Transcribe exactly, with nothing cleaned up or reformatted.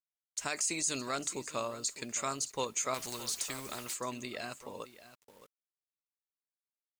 Taxis and rental cars can transport travelers to and from the airport.